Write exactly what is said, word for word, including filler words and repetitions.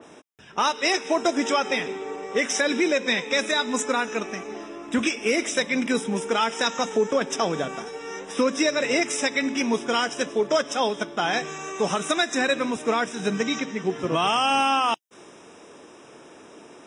आप एक फोटो खिंचवाते हैं, एक सेल्फी लेते हैं, कैसे आप मुस्कुराहट करते हैं? क्योंकि एक सेकंड की उस मुस्कुराहट से आपका फोटो अच्छा हो जाता है। सोचिए, अगर एक सेकंड की मुस्कुराहट से फोटो अच्छा हो सकता है तो हर समय चेहरे पे मुस्कुराहट से जिंदगी कितनी खूबसूरत है।